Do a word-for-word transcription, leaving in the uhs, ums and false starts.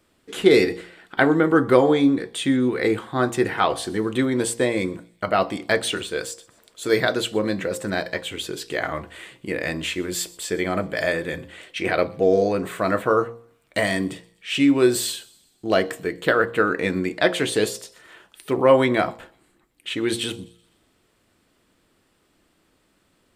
Kid, I remember going to a haunted house and they were doing this thing about The Exorcist. So they had this woman dressed in that exorcist gown, you know, and she was sitting on a bed and she had a bowl in front of her, and she was like the character in The Exorcist, throwing up. She was just